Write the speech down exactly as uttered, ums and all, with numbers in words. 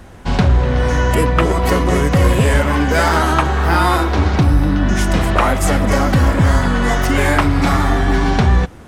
Как будто бы это ерунда, а, что в пальцах догорало тленно.